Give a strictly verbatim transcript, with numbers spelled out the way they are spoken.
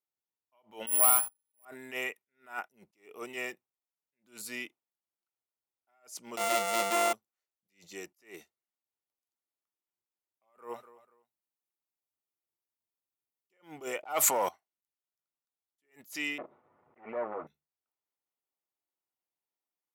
Ọ bụ nwa nwanne nna nke onye nduzi Asmodee Voodoo D J T. Ọrụ kemgbe afọ twenty eleven